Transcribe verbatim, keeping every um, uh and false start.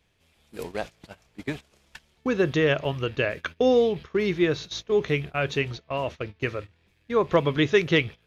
Little rep, that'd be good. With a deer on the deck, all previous stalking outings are forgiven. You are probably thinking,